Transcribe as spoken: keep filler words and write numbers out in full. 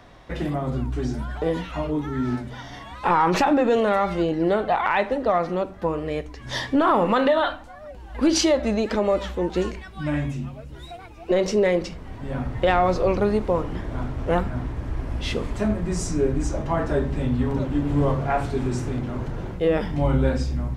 came out of prison. Yeah. How old were you then? I'm trying to be in not I think I was not born yet. No, Mandela, which year did he come out from jail? ninety. nineteen ninety. Yeah. Yeah, I was already born. Yeah. Yeah. yeah. Sure. Tell me this uh, this apartheid thing. You you grew up after this thing, no? Yeah. More or less, you know.